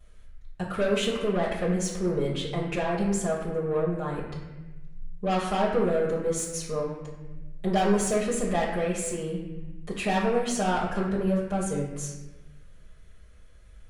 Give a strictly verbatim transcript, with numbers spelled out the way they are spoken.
A crow shook the wet from his plumage and dried himself in the warm light, while far below the mists rolled, and on the surface of that grey sea the traveller saw a company of buzzards.